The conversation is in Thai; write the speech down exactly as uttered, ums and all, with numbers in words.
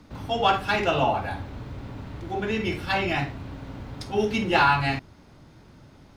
เขาวัดไข้ตลอดอ่ะกูไม่ได้มีไข้ไงกูกินยาไง